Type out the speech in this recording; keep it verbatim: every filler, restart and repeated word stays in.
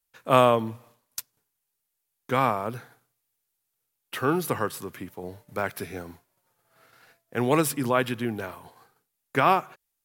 Um, God turns the hearts of the people back to him. And what does Elijah do now? God,